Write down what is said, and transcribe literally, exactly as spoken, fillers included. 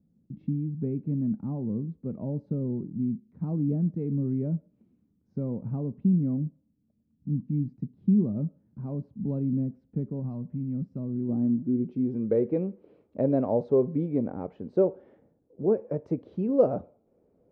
cheese, bacon, and olives, but also the Caliente Maria, so jalapeno infused tequila, house bloody mix, pickle, jalapeno, celery, lime, Gouda cheese, and bacon, and then also a vegan option. So what a tequila